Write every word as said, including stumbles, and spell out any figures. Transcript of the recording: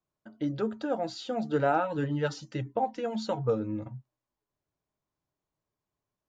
est docteur en sciences de l'art de l'université Panthéon-Sorbonne.